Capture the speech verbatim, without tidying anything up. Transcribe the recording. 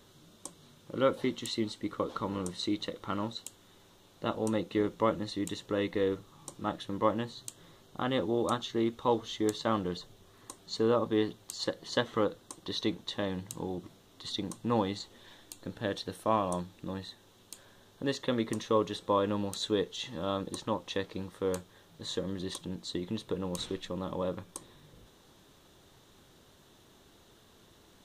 Alert feature seems to be quite common with C TEC panels. That will make your brightness of your display go maximum brightness, and it will actually pulse your sounders. So that will be a se separate distinct tone or distinct noise compared to the fire alarm noise. And this can be controlled just by a normal switch. Um, it's not checking for a certain resistance, so you can just put a normal switch on that or whatever.